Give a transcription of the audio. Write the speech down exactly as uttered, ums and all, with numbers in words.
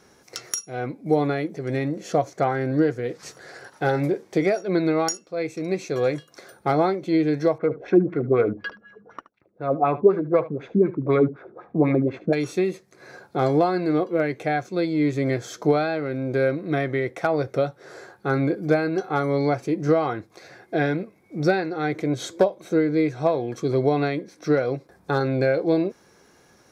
um, one eighth of an inch soft iron rivets, and to get them in the right place initially I like to use a drop of super glue. So I'll put a drop of super glue on these faces. I'll line them up very carefully using a square and um, maybe a caliper, and then I will let it dry. Um, then I can spot through these holes with a one eighth drill, and uh, one